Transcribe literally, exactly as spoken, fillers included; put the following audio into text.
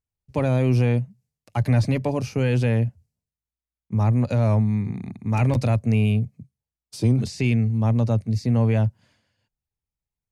povedajú, že ak nás nepohoršuje, že marno, um, marnotratný syn? syn, marnotratní synovia